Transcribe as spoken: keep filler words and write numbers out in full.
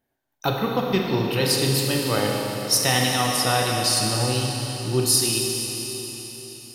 A group of people dressed in swimwear standing outside in a snowy, woodsy